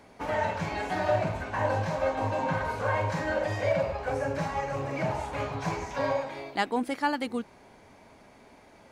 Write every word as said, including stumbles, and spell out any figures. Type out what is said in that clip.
La concejala de Cultura